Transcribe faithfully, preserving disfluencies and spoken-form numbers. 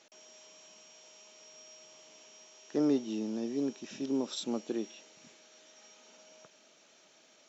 комедии новинки фильмов смотреть